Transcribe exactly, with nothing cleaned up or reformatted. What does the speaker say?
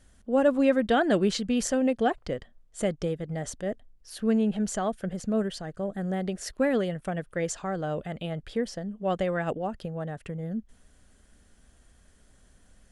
"What have we ever done that we should be so neglected?" said David Nesbitt, swinging himself from his motorcycle and landing squarely in front of Grace Harlow and Ann Pearson while they were out walking one afternoon.